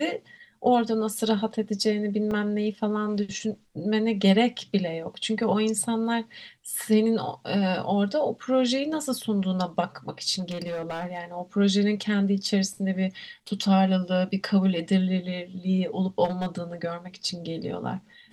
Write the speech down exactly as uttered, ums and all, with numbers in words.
orada nasıl rahat edeceğini bilmem neyi falan düşünmene gerek bile yok. Çünkü o insanlar senin o- e, orada o projeyi nasıl sunduğuna bakmak için geliyorlar. Yani o projenin kendi içerisinde bir tutarlılığı, bir kabul edilirliği olup olmadığını görmek için geliyorlar.